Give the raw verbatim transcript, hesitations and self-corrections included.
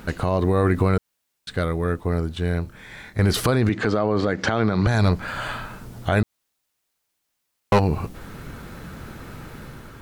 I called, we're already going to, just got to work, going to the gym. And it's funny because I was like telling them, man, I'm, I know